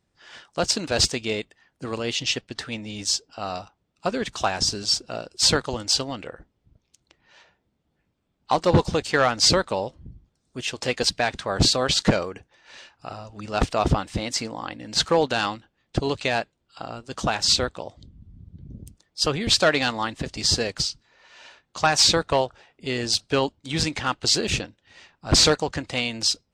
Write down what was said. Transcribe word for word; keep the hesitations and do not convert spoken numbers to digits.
Let's investigate the relationship between these uh, other classes, uh, circle and cylinder. I'll double click here on circle, which will take us back to our source code. Uh, we left off on Fancy Line, and scroll down to look at uh, the class circle. So here, starting on line fifty-six, class circle is built using composition. A circle contains